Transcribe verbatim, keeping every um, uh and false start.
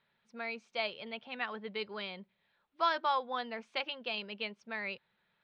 Murray State, and they came out with a big win. Volleyball won their second game against Murray.